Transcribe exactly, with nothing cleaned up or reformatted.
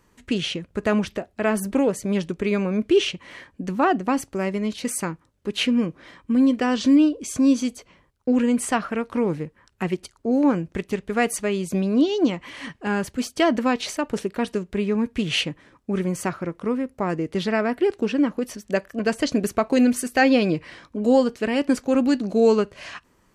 в пище, потому что разброс между приемами пищи два-два с половиной часа. Почему? Мы не должны снизить уровень сахара крови, а ведь он претерпевает свои изменения э, спустя два часа после каждого приема пищи. Уровень сахара крови падает, и жировая клетка уже находится в достаточно беспокойном состоянии. Голод, вероятно, скоро будет голод.